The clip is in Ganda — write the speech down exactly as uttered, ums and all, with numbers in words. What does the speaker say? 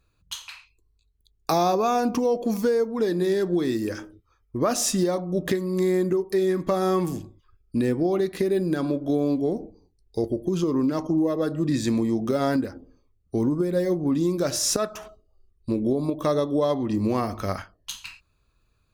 Abantu okuva ebule n'ebweya basiyagguka eŋŋendo empanvu ne boolekera e Namugongo okukuza olunaku lw'abajulizi mu Uganda olubeerayo buli nga ssatu mu gw'omukaaga gwa buli mwaka.